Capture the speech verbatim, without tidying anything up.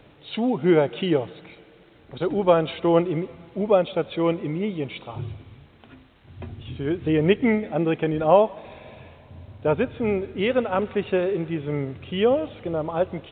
Zuhörkiosk auf der U-Bahn-Station im U-Bahn-Station Emilienstraße. Ich sehe Nicken, andere kennen ihn auch. Da sitzen Ehrenamtliche in diesem Kiosk, in einem alten